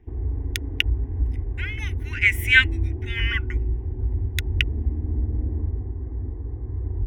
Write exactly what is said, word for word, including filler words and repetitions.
Mmoku esia gugu pon no do.